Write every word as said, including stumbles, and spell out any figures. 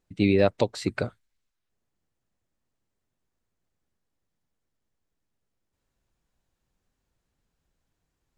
Actividad tóxica.